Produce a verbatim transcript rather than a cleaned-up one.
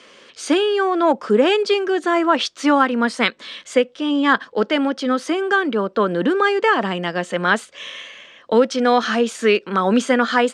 専用のクレンジング剤は必要ありません。石鹸やお手持ちの洗顔料とぬるま湯で洗い流せます。お家の排水、まあ、お店の排水